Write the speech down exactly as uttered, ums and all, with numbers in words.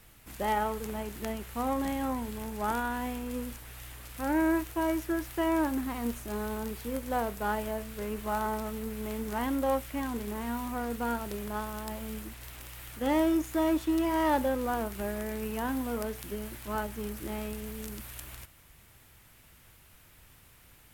Seldom they called Naomi wife. Her face was fair and handsome, she's loved by everyone in Randolph County now her body lies. They say she had a lover, young Louis was his name.